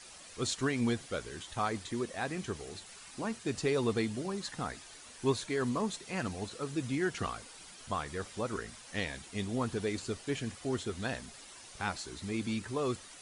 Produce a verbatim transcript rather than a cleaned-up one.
A string with feathers tied to it at intervals, like the tail of a boy's kite, will scare most animals of the deer tribe by their fluttering, and, in want of a sufficient force of men, passes may be closed